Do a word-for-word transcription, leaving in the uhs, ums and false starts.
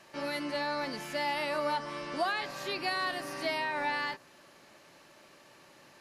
Window and you say, well, what's she gotta stare at?